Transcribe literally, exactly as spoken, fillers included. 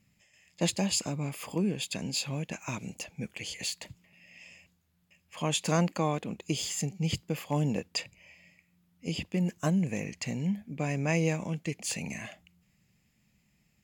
dass das aber frühestens heute Abend möglich ist. Frau Strandgaard und ich sind nicht befreundet. Ich bin Anwältin bei Meyer und Ditzinger.